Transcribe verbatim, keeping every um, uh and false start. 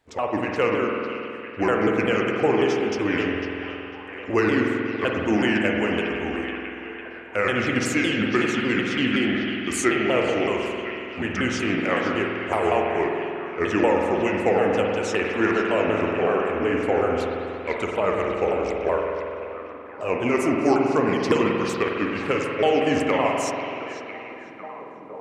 talk with each other. We're looking at the correlation between where you've had the bullied and when you had the bullied. And as you can see, you're basically achieving a certain level of reducing aggregate power output as you are for wind farms up to say three hundred kilometers apart and wave farms up to five hundred kilometers apart. Um, and that's important from a utility perspective because all these dots